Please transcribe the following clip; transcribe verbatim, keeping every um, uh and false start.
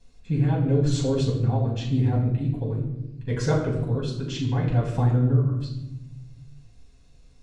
He had no source of knowledge he hadn't equally, except, of course, that she might have finer nerves.